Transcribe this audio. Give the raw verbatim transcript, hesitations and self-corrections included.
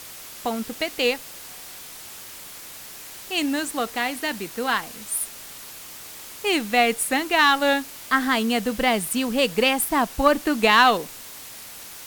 ponto pt e nos locais habituais. Ivete Sangalo, a rainha do Brasil, regressa a Portugal.